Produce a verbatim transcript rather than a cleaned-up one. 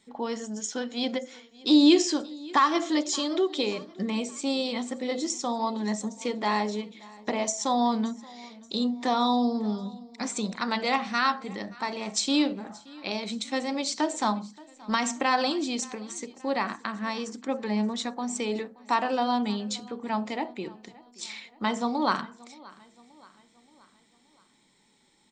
coisas da sua vida. E isso tá refletindo o quê? Nesse nessa perda de sono, nessa ansiedade pré-sono. Então, assim, a maneira rápida, paliativa, é a gente fazer meditação. Mas para além disso, para você curar a raiz do problema, eu te aconselho, paralelamente, procurar um terapeuta. Mas vamos lá.